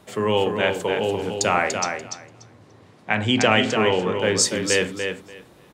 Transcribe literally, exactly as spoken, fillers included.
For all, therefore, all have died. And he died for all, that those who live